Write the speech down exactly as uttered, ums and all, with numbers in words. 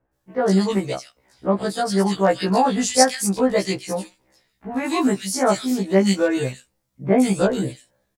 Peter de nouveau média. L'entretien se déroule correctement jusqu'à ce qu'il me pose la question. Pouvez-vous me citer un film de Danny Boyle? Danny Boyle?